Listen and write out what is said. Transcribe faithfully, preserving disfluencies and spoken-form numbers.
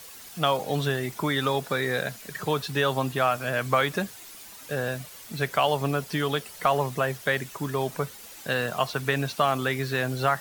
Nou, onze koeien lopen uh, het grootste deel van het jaar uh, buiten. Uh, ze kalven natuurlijk. Kalven blijven bij de koe lopen. Uh, als ze binnen staan liggen ze in zacht